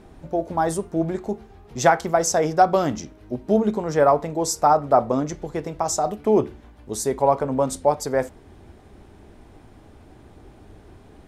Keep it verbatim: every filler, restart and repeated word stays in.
um pouco mais o público, já que vai sair da Band. O público, no geral, tem gostado da Band porque tem passado tudo. Você coloca no Band Esportes, você vê